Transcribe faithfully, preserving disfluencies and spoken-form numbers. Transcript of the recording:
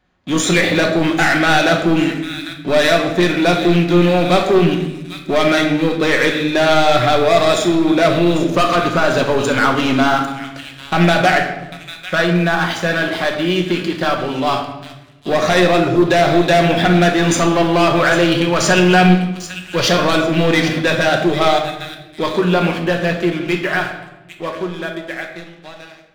يصلح لكم أعمالكم ويغفر لكم ذنوبكم ومن يطع الله ورسوله فقد فاز فوزا عظيما. أما بعد، فإن أحسن الحديث كتاب الله، وخير الهدى هدى محمد صلى الله عليه وسلم، وشر الأمور محدثاتها، وكل محدثة بدعة، وكل بدعة ضلالة.